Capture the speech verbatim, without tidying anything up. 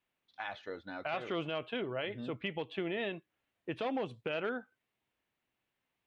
Astros now too. Astros now too, right? Mm-hmm. So people tune in. It's almost better